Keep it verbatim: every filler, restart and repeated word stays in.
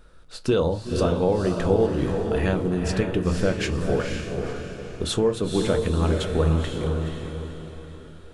Still, as I've already told you, I have an instinctive affection for it, the source of which I cannot explain to you.